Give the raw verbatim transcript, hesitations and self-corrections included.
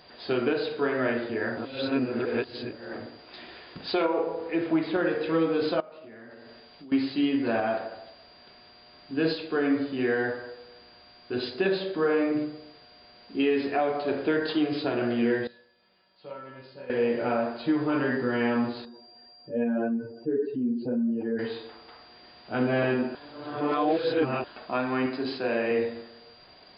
So this spring right here. So if we sort of throw this up here, we see that this spring here, the stiff spring is out to thirteen centimeters. So I'm going to say uh, two hundred grams and thirteen centimeters. And then I'm going to say